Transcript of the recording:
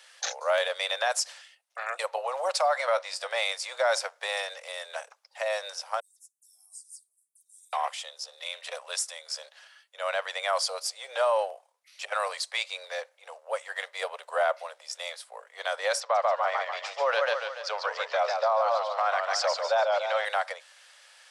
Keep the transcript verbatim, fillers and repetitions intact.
right? I mean, and that's, mm-hmm. you know, but when we're talking about these domains, you guys have been in tens, hundreds of thousands of auctions and Namejet listings and, you know, and everything else. So it's, you know, generally speaking, that, you know, what you're going to be able to grab one of these names for. You know, the Esteban from Miami Beach, Florida is over eight thousand dollars. I'm probably not going to sell for that, but you know you're not going to